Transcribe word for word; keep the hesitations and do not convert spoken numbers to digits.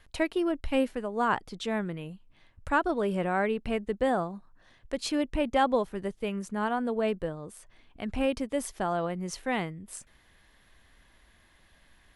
Turkey would pay for the lot to Germany, probably had already paid the bill, but she would pay double for the things not on the way bills, and pay to this fellow and his friends.